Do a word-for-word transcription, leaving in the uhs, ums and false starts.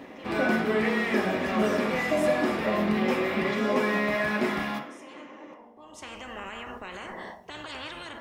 செய்த மாயம் பல தங்கள் இருவர்